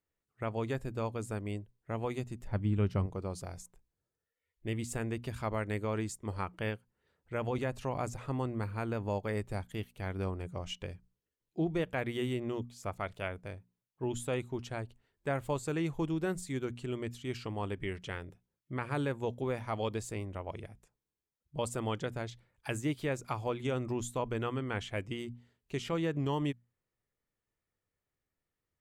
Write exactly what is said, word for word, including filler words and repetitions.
روایت داغ زمین روایتی طویل و جانگداز است. نویسنده که خبرنگاری است محقق، روایت را از همان محل واقع تحقیق کرده و نگاشته. او به قریه نوک سفر کرده، روستای کوچک در فاصله حدوداً سی و دو کیلومتری شمال بیرجند، محل وقوع حوادث این روایت. با سماجتش از یکی از اهالی آن روستا به نام مشهدی که شاید نامی